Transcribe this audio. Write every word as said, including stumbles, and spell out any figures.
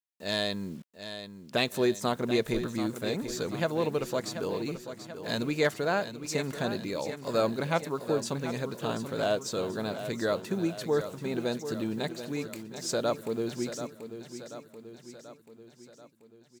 And and thankfully, it's not going to be a pay-per-view thing, so we have a little bit of flexibility. And the week after that, same kind of deal. Although I'm going to have to record something ahead of time for that, so we're going to have to figure out two weeks worth of main events to do next week, set up for those weeks.